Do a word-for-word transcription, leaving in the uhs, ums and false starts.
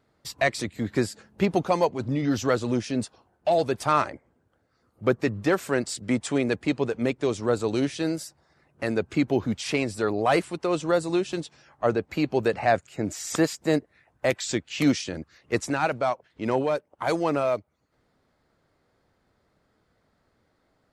execute, because people come up with New Year's resolutions all the time. But the difference between the people that make those resolutions and the people who change their life with those resolutions are the people that have consistent execution. It's not about, you know what, I want to